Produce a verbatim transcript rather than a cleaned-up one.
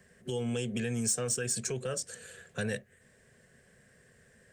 olmayı bilen insan sayısı çok az. Hani